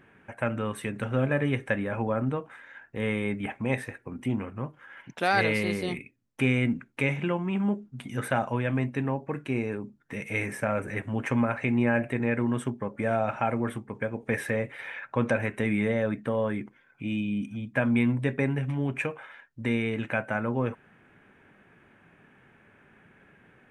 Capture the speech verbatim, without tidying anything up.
gastando doscientos dólares y estaría jugando eh, diez meses continuos, ¿no? Claro, sí, sí. Eh, que, que es lo mismo, que- o sea, obviamente no porque te- esa- es mucho más genial tener uno su propia hardware, su propia P C con tarjeta de video y todo, y, y, y también dependes mucho del catálogo de